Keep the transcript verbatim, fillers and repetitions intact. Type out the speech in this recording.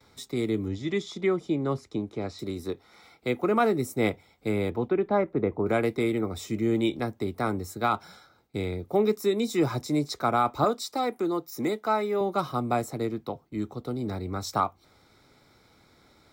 している無印良品のスキンケアシリーズ。えー、これまでですね、えー、ボトルタイプでこう売られているのが主流になっていたんですが、えー、今月にじゅうはちにちからパウチタイプの詰め替え用が販売されるということになりました。